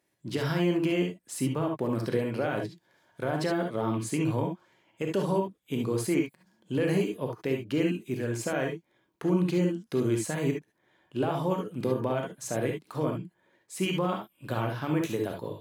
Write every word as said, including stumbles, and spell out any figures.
ᱡᱟᱦᱟᱸᱭᱮᱱ ᱜᱮ ᱥᱤᱵᱟ ᱯᱚᱱᱚᱛ ᱨᱮᱱ ᱨᱟᱡᱽ ᱨᱟᱡᱟ ᱨᱟᱢ ᱥᱤᱝᱦᱚ ᱮᱛᱚᱦᱚᱵ ᱤᱝᱜᱚ-ᱥᱤᱠ ᱞᱟᱹᱲᱦᱟᱹᱭ ᱚᱠᱛᱮ ᱜᱮᱞ ᱤᱨᱟᱹᱞ ᱥᱟᱭ ᱯᱩᱱᱜᱮᱞ ᱛᱩᱨᱩᱭ ᱥᱟᱹᱦᱤᱛ ᱞᱟᱦᱳᱨ ᱫᱚᱨᱵᱟᱨ ᱥᱟᱨᱮᱡ ᱠᱷᱚᱱ ᱥᱤᱵ ᱟᱜ ᱜᱟᱲ ᱦᱟᱢᱮᱴ ᱞᱮᱫᱟ ᱠᱚ᱾